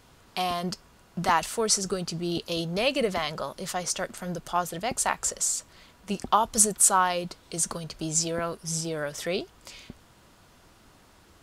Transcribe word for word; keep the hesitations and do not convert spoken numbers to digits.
and that force is going to be a negative angle if I start from the positive x-axis. The opposite side is going to be zero, zero, three.